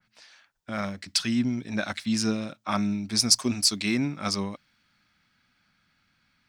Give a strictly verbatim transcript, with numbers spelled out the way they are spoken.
äh, getrieben, in der Akquise an Businesskunden zu gehen. Also